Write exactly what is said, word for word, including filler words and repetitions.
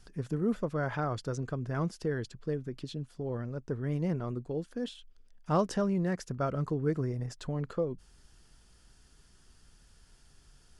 If the roof of our house doesn't come downstairs to play with the kitchen floor and let the rain in on the goldfish, I'll tell you next about Uncle Wiggily and his torn coat.